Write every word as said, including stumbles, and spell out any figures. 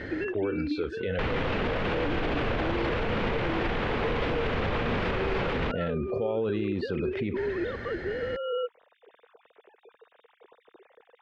importance of innovation and qualities of the people.